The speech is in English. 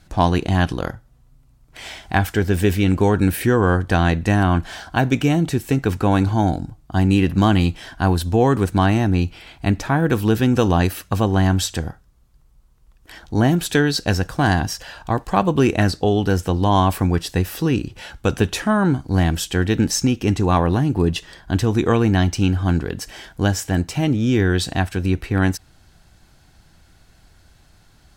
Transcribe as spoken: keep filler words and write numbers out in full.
Polly Adler. After the Vivian Gordon furor died down, I began to think of going home. I needed money, I was bored with Miami, and tired of living the life of a lambster. Lambsters as a class are probably as old as the law from which they flee, but the term lambster didn't sneak into our language until the early nineteen hundreds, less than ten years after the appearance